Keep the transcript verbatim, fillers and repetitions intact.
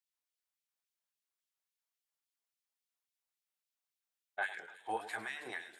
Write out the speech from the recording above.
أيوه، هو كمان يعني